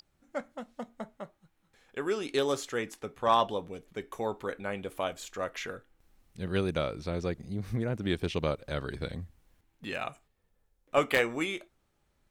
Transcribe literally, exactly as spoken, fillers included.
It really illustrates the problem with the corporate nine to five structure. It really does. I was like, you, you don't have to be official about everything. Yeah. Okay, we